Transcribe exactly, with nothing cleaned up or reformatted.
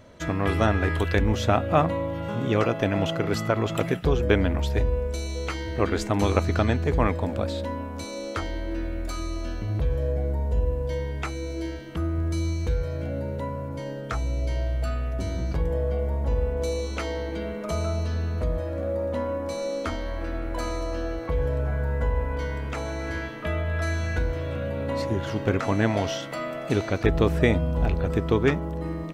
Eso nos dan la hipotenusa A y ahora tenemos que restar los catetos B menos C. Los restamos gráficamente con el compás. Si superponemos el cateto C al cateto B,